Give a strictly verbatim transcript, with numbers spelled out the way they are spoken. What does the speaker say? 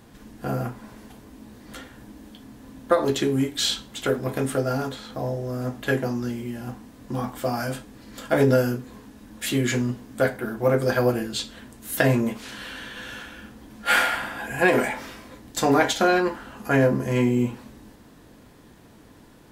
uh, probably two weeks, start looking for that. I'll uh, take on the uh, Mach five. I mean the Fusion Vector, whatever the hell it is, thing. Anyway, till next time, I am a